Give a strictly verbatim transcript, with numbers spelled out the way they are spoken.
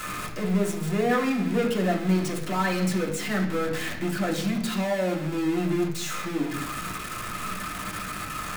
It was very wicked of me to fly into a temper because you told me the truth.